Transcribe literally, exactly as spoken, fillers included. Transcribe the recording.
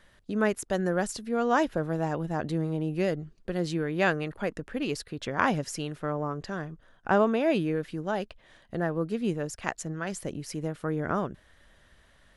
You might spend the rest of your life over that without doing any good, but as you are young and quite the prettiest creature I have seen for a long time, I will marry you if you like, and I will give you those cats and mice that you see there for your own."